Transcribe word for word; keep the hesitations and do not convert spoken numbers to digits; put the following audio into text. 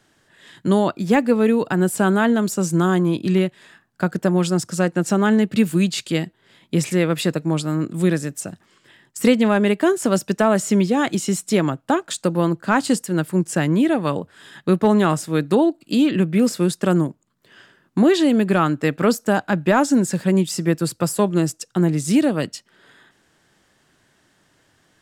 Но я говорю о национальном сознании или, как это можно сказать, национальной привычке, если вообще так можно выразиться. Среднего американца воспитала семья и система так, чтобы он качественно функционировал, выполнял свой долг и любил свою страну. Мы же, иммигранты, просто обязаны сохранить в себе эту способность анализировать,